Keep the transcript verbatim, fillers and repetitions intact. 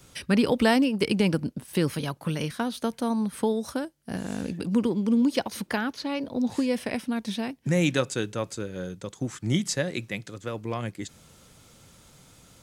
Maar die opleiding, ik denk dat veel van jouw collega's dat dan volgen. Uh, ik bedoel, moet je advocaat zijn om een goede F R F-enaar te zijn? Nee, dat, uh, dat, uh, dat hoeft niet. Hè. Ik denk dat het wel belangrijk is